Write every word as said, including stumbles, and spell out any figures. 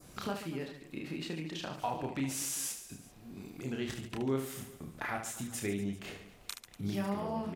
Klavier ist eine Leidenschaft. Aber bis in Richtung Beruf hat es die zu wenig mitgenommen. Ja,